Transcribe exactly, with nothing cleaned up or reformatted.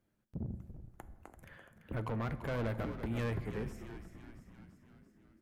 La comarca de la Campiña de Jerez